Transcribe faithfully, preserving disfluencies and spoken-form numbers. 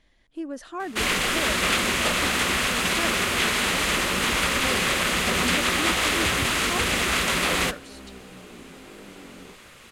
He was hardly prepared.